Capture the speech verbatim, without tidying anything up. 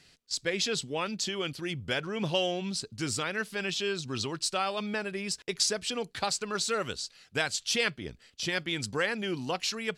Spacious one, two, and three bedroom homes, designer finishes, resort-style amenities, exceptional customer service. That's Champion. Champion's brand new luxury